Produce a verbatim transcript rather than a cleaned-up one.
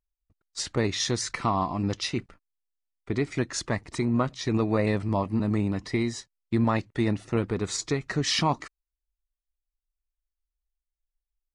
spacious car on the cheap. But if you're expecting much in the way of modern amenities, you might be in for a bit of sticker shock.